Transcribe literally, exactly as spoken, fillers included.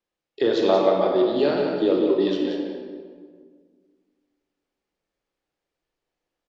És la ramaderia i el turisme.